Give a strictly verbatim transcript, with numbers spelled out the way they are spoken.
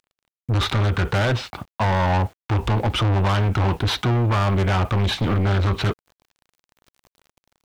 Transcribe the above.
dostanete test a po tom absolvování toho testu vám vydá ta místní organizace